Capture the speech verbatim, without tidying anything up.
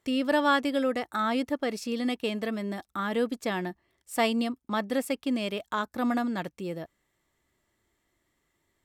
തീവ്രവാദികളുടെ ആയുധ പരിശീലന കേന്ദ്രമെന്ന് ആരോപിച്ചാണ് സൈന്യം മദ്രസയ്ക്ക് നേരെ ആക്രമണം നടത്തിയത്